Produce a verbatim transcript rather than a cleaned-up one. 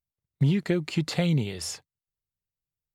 Mucocutaneous.